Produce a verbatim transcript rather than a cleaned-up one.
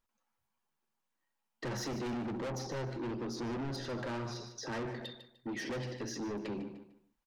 Dass sie den Geburtstag ihres Sohnes vergaß, zeigt, wie schlecht es ihr ging.